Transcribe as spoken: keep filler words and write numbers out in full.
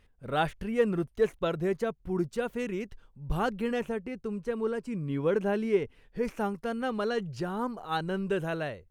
राष्ट्रीय नृत्य स्पर्धेच्या पुढच्या फेरीत भाग घेण्यासाठी तुमच्या मुलाची निवड झालीये हे सांगताना मला जाम आनंद झालाय.